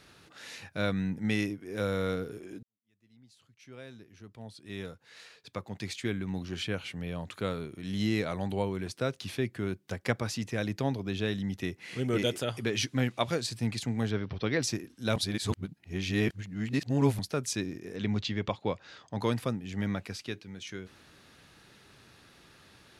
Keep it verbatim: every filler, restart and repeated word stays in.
Hem, mais, heu, il y a des limites structurelles, je pense et heu, c'est pas contextuel le mot que je cherche, mais en tout cas, heu, lié à l'endroit où est le stade, qui fait que ta capacité à l'étendre déjà est limitée. Oui, mais au-delà de ça. Et ben, je mais après, c'était une question que moi j'avais pour toi, Gaël, c'est là, c'est les et j'ai mon stade, c'est elle est motivée par quoi? Encore une fois, je mets ma casquette monsieur